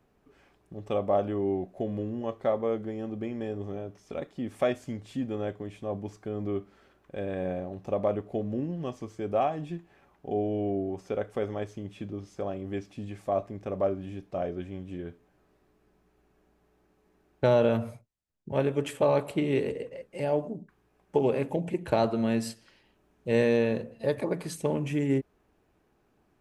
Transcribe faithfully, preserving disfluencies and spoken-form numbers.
num trabalho comum acaba ganhando bem menos, né? Será que faz sentido, né, continuar buscando é, um trabalho comum na sociedade? Ou será que faz mais sentido, sei lá, investir de fato em trabalhos digitais hoje em dia? Cara, olha, eu vou te falar que é, é algo, pô, é complicado, mas é, é aquela questão de